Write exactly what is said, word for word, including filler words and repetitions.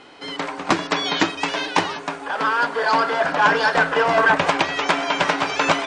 तमाम गिरोह दे अख्तियारियां दे